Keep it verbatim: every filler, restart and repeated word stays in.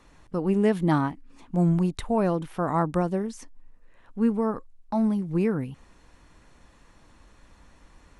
But we lived not when we toiled for our brothers. We were only weary.